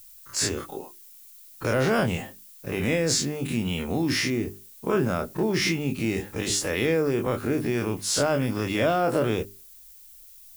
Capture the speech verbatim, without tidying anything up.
цирку. Горожане, ремесленники, неимущие, вольноотпущенники, престарелые, покрытые рубцами гладиаторы